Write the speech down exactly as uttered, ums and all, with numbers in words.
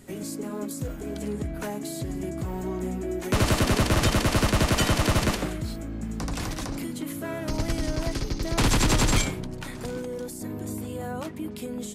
Now I'm slipping through the cracks of your cold embrace. Could you find a way to let me down? A little sympathy, I hope you can